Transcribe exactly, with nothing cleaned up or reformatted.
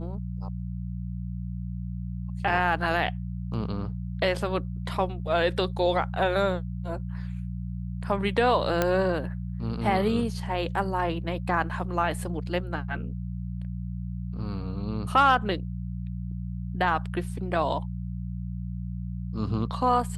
ครับโอเคอ่านั่นแหละอืมอืมไอ้สมุดทอมไอ้ตัวโกงอ่ะเออทอมริดเดิลเอออืมอืแฮร์รี่มใช้อะไรในการทำลายสมุดเล่มนั้นอืข้อมหนึ่งดาบกริฟฟินดอร์อืมอืมข้อ